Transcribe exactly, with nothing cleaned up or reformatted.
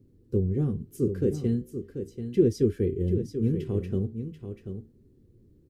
董让字克谦，字克谦，浙秀水人，明朝成，明朝成。